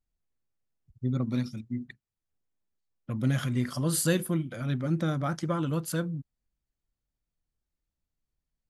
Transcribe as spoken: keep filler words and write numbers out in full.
حبيبي ربنا يخليك. ربنا يخليك، خلاص زي الفل يعني. يبقى انت بعت لي بقى على الواتساب.